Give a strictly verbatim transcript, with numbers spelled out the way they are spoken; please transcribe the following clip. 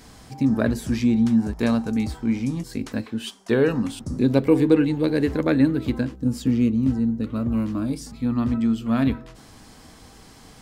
Aqui tem várias sujeirinhas, a tela tá bem sujinha. Aceitar aqui os termos. Dá pra ouvir o barulhinho do H D trabalhando aqui, tá? Tem as sujeirinhas aí no teclado normais. Aqui o nome de usuário.